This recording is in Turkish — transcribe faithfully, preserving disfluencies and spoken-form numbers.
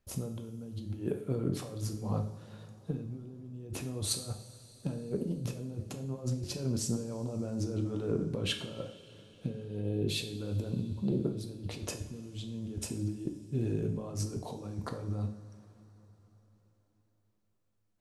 dönme gibi farz-ı muhal. Böyle bir niyetin olsa yani internetten vazgeçer misin veya ona benzer böyle başka e, şeylerden, özellikle teknolojinin getirdiği e, bazı kolaylıklardan